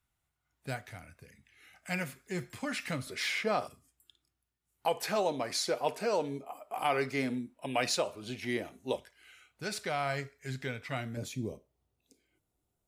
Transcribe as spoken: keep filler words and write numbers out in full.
That kind of thing. And if, if push comes to shove, I'll tell him myself, I'll tell him out of game myself as a G M, look, this guy is going to try and mess you up.